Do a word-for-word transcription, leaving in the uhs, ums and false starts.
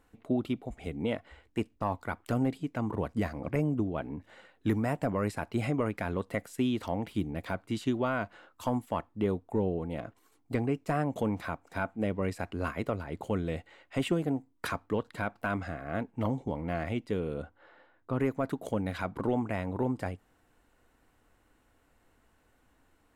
ผู้ที่พบเห็นเนี่ยติดต่อกับเจ้าหน้าที่ตำรวจอย่างเร่งด่วนหรือแม้แต่บริษัทที่ให้บริการรถแท็กซี่ท้องถิ่นนะครับที่ชื่อว่า Comfort Delgro เนี่ยยังได้จ้างคนขับครับในบริษัทหลายต่อหลายคนเลยให้ช่วยกันขับรถครับตามหาน้องห่วงนาให้เจอก็เรียกว่าทุกคนนะครับร่วมแรงร่วมใจ